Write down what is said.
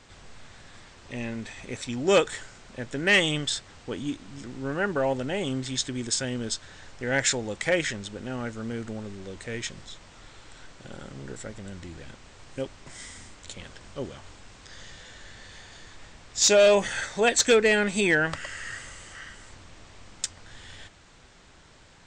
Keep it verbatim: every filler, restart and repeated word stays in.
And if you look at the names, what you remember, all the names used to be the same as their actual locations, but now I've removed one of the locations. Uh, I wonder if I can undo that. Nope, can't. Oh well. So let's go down here.